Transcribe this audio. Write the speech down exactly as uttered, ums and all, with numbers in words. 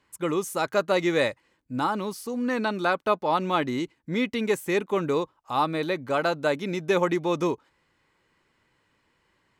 ಗಳು ಸಖತ್ತಾಗಿವೆ! ನಾನು ಸುಮ್ನೆ ನನ್ ಲ್ಯಾಪ್ಟಾಪ್ ಆನ್ ಮಾಡಿ, ಮೀಟಿಂಗ್ಗೆ ಸೇರ್ಕೊಂಡು ಆಮೇಲೆ ಗಡದ್ದಾಗಿ ನಿದ್ದೆ ಹೊಡಿಬೋದು.